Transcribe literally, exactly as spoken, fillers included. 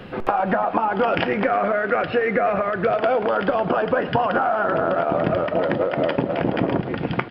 I got my glove, she got her glove, she got her glove, and we're gonna play baseball now.